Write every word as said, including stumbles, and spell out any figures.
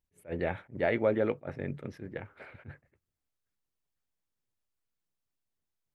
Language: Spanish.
Está ya, ya igual ya lo pasé, entonces ya.